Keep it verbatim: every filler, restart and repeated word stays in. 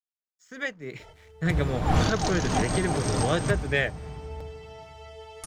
全てなんかもうカップルとしてできること終わっちゃってて